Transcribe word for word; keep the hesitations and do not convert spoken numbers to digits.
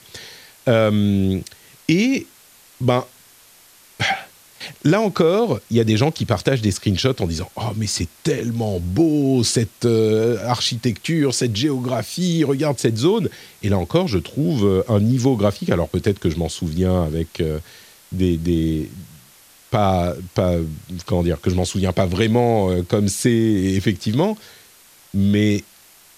Euh, et, ben, là encore, il y a des gens qui partagent des screenshots en disant « Oh, mais c'est tellement beau, cette euh, architecture, cette géographie, regarde cette zone !» Et là encore, je trouve un niveau graphique, alors peut-être que je m'en souviens avec euh, des... des pas, pas, comment dire, que je m'en souviens pas vraiment euh, comme c'est effectivement, mais